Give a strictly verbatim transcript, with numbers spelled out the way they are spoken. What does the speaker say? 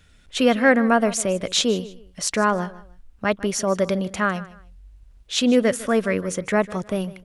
She had heard her mother say that she, Estrella, might be sold at any time. She knew that slavery was a dreadful thing.